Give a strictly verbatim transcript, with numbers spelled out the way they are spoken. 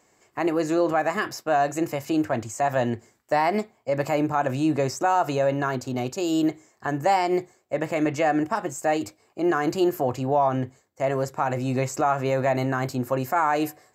and it was ruled by the Habsburgs in fifteen twenty-seven. Then, it became part of Yugoslavia in nineteen eighteen, and then it became a German puppet state in nineteen forty-one. Then it was part of Yugoslavia again in nineteen forty-five,